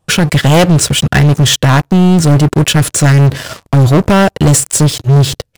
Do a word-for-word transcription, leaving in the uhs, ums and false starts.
Gräben zwischen einigen Staaten soll die Botschaft sein, Europa lässt sich nicht